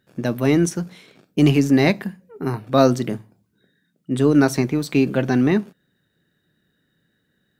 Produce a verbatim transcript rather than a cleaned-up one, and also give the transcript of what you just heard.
the veins in his neck bulged, जो नसें थी उसकी गर्दन में